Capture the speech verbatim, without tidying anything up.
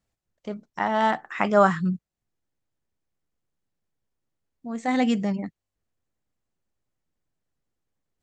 تبقى حاجة وهم. وسهلة جدا يعني.